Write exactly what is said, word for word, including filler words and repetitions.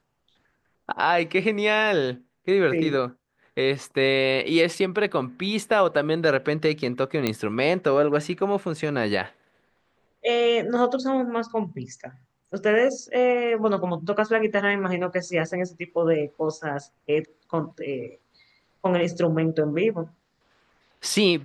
Ay, qué genial, qué Sí. divertido. Este, ¿y es siempre con pista o también de repente hay quien toque un instrumento o algo así? ¿Cómo funciona allá? Eh, nosotros somos más con pista. Ustedes, eh, bueno, como tú tocas la guitarra, me imagino que sí hacen ese tipo de cosas eh, con, eh, con el instrumento en vivo. Sí,